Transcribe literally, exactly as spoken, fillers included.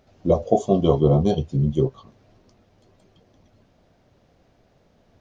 La profondeur de la mer était médiocre.